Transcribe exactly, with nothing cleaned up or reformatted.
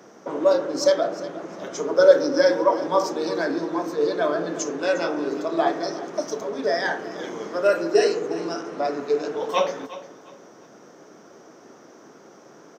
الله ابن سبع شوفوا بالك ازاي يروحوا مصر هنا يجوا مصر هنا ويعمل شغلانه ويطلع الناس قصه طويله يعني شوفوا بالك ازاي هم بعد كده وقتل